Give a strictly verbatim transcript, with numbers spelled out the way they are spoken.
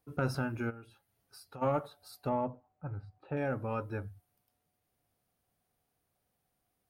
The passengers start, stop, and stare about them.